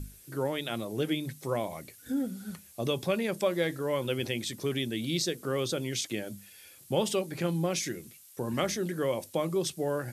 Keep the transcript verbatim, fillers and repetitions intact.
growing on a living frog. Although plenty of fungi grow on living things, including the yeast that grows on your skin, most don't become mushrooms. For a mushroom to grow, a fungal spore